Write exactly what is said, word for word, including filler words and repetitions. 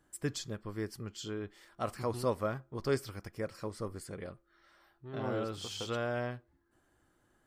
styczne, powiedzmy, czy arthouse'owe, mhm. bo to jest trochę taki arthouse'owy serial, no, e, że